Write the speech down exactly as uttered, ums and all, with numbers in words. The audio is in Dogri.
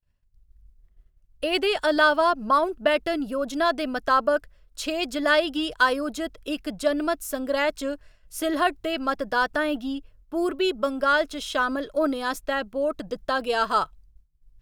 एह्‌दे अलावा माउंटबेटन योजना दे मताबक, छे जुलाई गी आयोजित इक जनमत संग्रैह् च सिलहट दे मतदाताएं गी पूरबी बंगाल च शामल होने आस्तै वोट दित्ता गेआ हा।